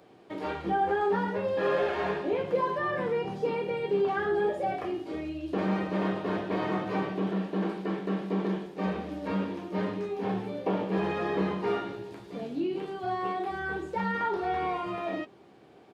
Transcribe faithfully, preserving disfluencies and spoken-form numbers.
No, no, mommy, if you're gonna ricochet, baby, I'm gonna set you free. When you announced our wedding.